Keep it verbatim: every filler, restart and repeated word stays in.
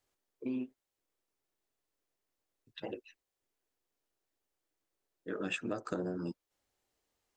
E, cara, eu acho bacana, né?